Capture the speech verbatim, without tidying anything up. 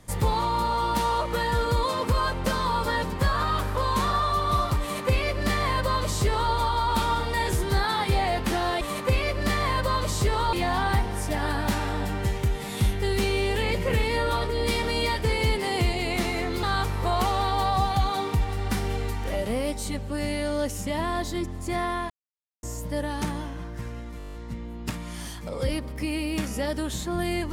З попелу готове птахом, під небом, що не знає край, під небом, що яйця, віри крил одним єдиним махом. Перечепилося життя страх, липкий, задушливий.